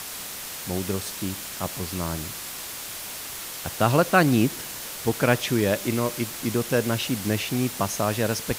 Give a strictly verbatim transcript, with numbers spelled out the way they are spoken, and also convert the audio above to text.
moudrosti a poznání. A tahle ta nit pokračuje i, no, i, i do té naší dnešní pasáže, respektive